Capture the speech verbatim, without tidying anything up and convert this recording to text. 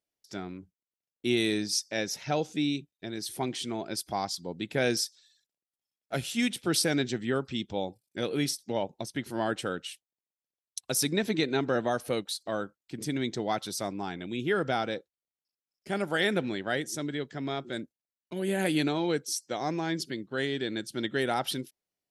system is as healthy and as functional as possible, because a huge percentage of your people, at least, well, I'll speak from our church, a significant number of our folks are continuing to watch us online, and we hear about it kind of randomly, right? Somebody will come up and, oh yeah, you know, it's the online's been great and it's been a great option